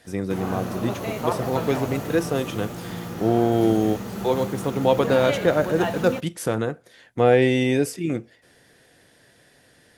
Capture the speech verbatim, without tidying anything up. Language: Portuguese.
desenhos animados ali, tipo, você falou uma coisa bem interessante, né? O... Falou uma questão de uma obra da... Acho que é, é da é da Pixar, né? Mas, assim,